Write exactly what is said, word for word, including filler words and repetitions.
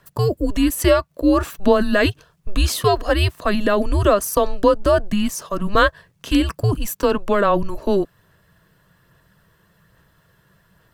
को उद्देश्य कोर्फबललाई विश्वभरि फैलाउनु र सम्बद्ध देशहरूमा खेलको स्तर बढाउनु हो।